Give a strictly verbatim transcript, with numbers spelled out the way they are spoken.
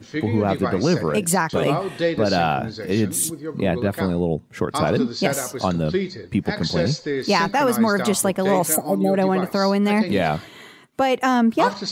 people who have to deliver it. Exactly. But, but uh, it's yeah, definitely a little short-sighted yes. on the people complaining. Yeah, that was more of just like a little side note I wanted to throw in there. Yeah. But um, yeah,